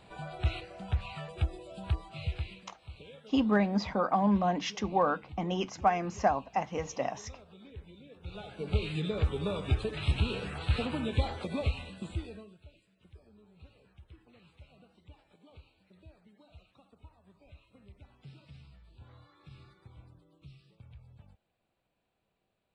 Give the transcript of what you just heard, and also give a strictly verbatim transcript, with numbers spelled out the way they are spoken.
He brings her own lunch to work and eats by himself at his desk.